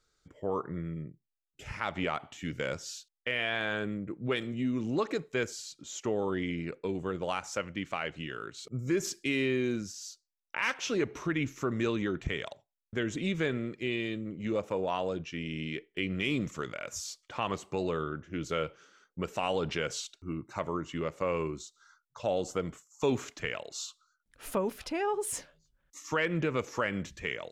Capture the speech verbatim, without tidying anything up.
important caveat to this. And when you look at this story over the last seventy-five years, this is actually a pretty familiar tale. There's even in UFOlogy a name for this. Thomas Bullard, who's a mythologist who covers U F Os, calls them Foaf tales. Foaf tales? Friend of a friend tales.